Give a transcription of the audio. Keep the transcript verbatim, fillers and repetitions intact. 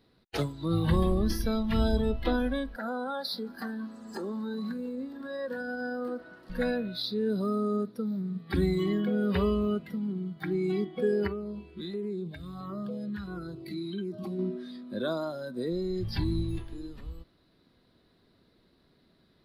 तुम हो समर्पण का शिखर, तुम ही मेरा उत्कर्ष हो। तुम प्रेम हो, तुम प्रीत हो, मेरी भावना की तुम राधे जीत हो।